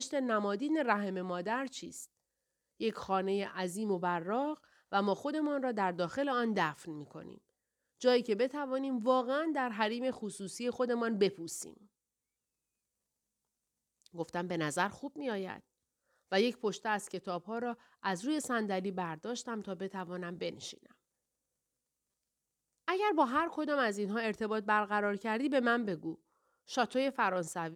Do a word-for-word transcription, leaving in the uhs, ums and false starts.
نمادین رحم مادر چیست؟ یک خانه عظیم و براق و ما خودمان را در داخل آن دفن می کنیم. جایی که بتوانیم واقعاً در حریم خصوصی خودمان بپوسیم. گفتم به نظر خوب می آید. و یک پشته از کتابها را از روی صندلی برداشتم تا بتوانم بنشینم. اگر با هر کدام از اینها ارتباط برقرار کردی به من بگو. شاتوی فرانسوی،